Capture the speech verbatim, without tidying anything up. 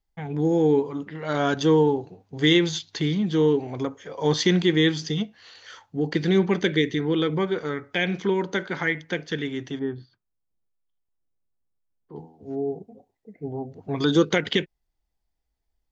वो अ, जो वेव्स थी, जो मतलब ओशियन की वेव्स थी, वो कितनी ऊपर तक गई थी? वो लगभग टेन फ्लोर तक हाइट तक चली गई थी वेव्स। तो वो वो मतलब जो तट के,